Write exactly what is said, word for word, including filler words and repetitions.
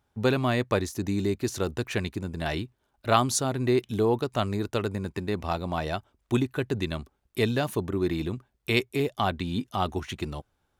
ദുർബലമായ പരിസ്ഥിതിയിലേക്ക് ശ്രദ്ധ ക്ഷണിക്കുന്നതിനായി റാംസാറിന്റെ ലോക തണ്ണീർത്തട ദിനത്തിന്റെ ഭാഗമായ പുലിക്കട്ട് ദിനം എല്ലാ ഫെബ്രുവരിയിലും എഎആർഡിഇ ആഘോഷിക്കുന്നു.